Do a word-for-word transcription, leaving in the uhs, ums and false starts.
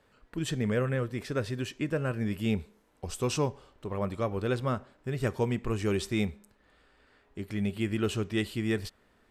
που τους ενημέρωνε ότι η εξέτασή τους ήταν αρνητική. Ωστόσο, το πραγματικό αποτέλεσμα δεν έχει ακόμη προσδιοριστεί. Η κλινική δήλωσε ότι έχει διέρθει